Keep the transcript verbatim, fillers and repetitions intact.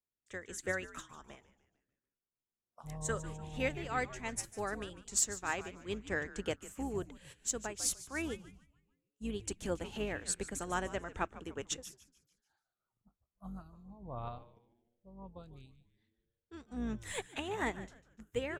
is very common. So here they are transforming to survive in winter to get food. So by spring, you need to kill the hares because a lot of them are probably witches. Ah, wow. Mga bunny. Mm-mm. And their